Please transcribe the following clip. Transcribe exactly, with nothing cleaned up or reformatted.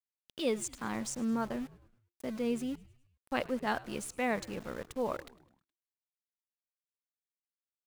"He is tiresome, Mother," said Daisy, quite without the asperity of a retort.